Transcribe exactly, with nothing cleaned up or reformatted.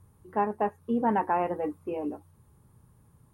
cartas iban a caer del cielo.